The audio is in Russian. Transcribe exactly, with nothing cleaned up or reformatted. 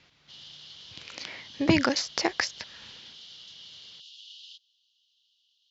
bigos текст